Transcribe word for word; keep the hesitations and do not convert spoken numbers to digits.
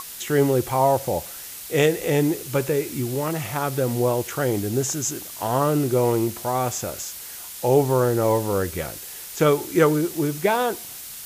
extremely powerful. And, and, but they, you want to have them well trained. And this is an ongoing process over and over again. So, you know, we, we've got